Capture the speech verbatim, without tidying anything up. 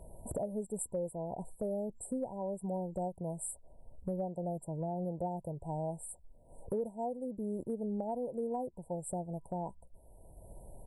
at his disposal a fair two hours more of darkness. November nights are long and black in Paris. It would hardly be even moderately light before seven o'clock.